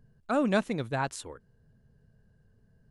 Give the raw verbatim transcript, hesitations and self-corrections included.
Oh, nothing of that sort.